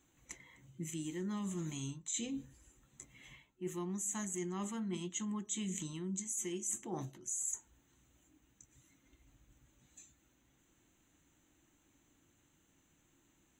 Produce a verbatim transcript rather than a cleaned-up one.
Vira novamente e vamos fazer novamente um motivinho de seis pontos.